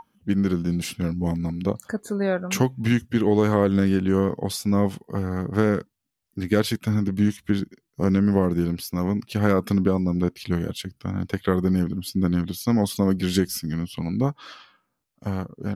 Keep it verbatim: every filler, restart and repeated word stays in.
bindirildiğini düşünüyorum bu anlamda. Katılıyorum. Çok büyük bir olay haline geliyor o sınav e, ve gerçekten hani büyük bir önemi var diyelim sınavın ki hayatını bir anlamda etkiliyor gerçekten. Yani tekrar deneyebilir misin, deneyebilirsin ama o sınava gireceksin günün sonunda. Ee, yani